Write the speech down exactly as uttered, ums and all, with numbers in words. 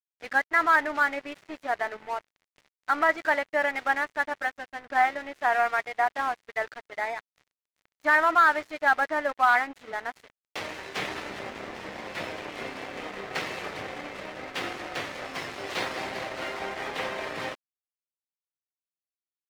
એ ઘટનામાં અનુમાને વીસથી જ્યાદાનું મોત. અંબાજી કલેક્ટર અને બનાસકાંઠા પ્રશાસન ઘાયલોની સારવાર માટે દાતા હોસ્પિટલ ખસેડાયા. જાણવામાં આવે છે કે આ બધા લોકો આણંદ જિલ્લાના છે.